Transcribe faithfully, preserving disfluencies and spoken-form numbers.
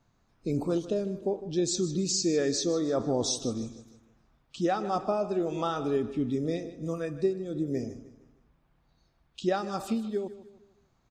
In quel tempo Gesù disse ai suoi apostoli: «Chi ama padre o madre più di me non è degno di me. Chi ama figlio